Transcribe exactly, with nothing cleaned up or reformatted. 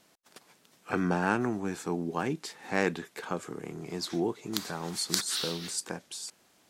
A man with a white head covering is walking down some stone steps.